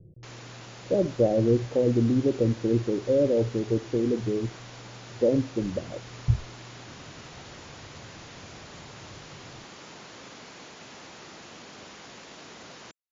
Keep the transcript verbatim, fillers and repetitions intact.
Truck drivers call the lever control for air-operated trailer brakes Johnson bars.